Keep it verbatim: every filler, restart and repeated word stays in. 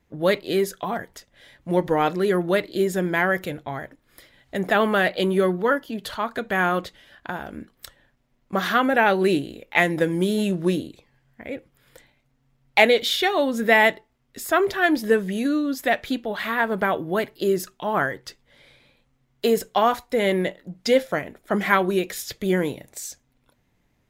what is art more broadly, or what is American art? And Thelma, in your work, you talk about um, Muhammad Ali and the me, we, right? And it shows that sometimes the views that people have about what is art is often different from how we experience